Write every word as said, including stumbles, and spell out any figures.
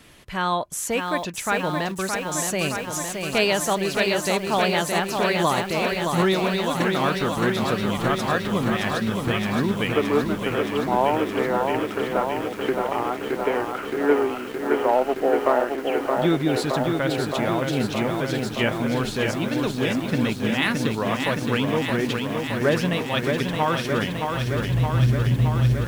Pal, sacred Pal, to tribal sacred members of the same. K S L News Radio's Dave Cawley has that story live. Maria, when you look at Archer Bridge in southern Utah, it's hard to imagine the thing moving. The movements are small, they are imperceptible to the eye, they're clearly resolvable by U of U Assistant Professor of Geology and Geophysics Jeff Moore says even the wind can make massive rocks like Rainbow Bridge resonate like a guitar string.